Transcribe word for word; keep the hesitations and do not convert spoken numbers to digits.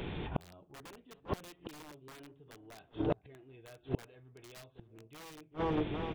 Uh, we're going to just put it in the one to the left. Apparently that's what everybody else has been doing.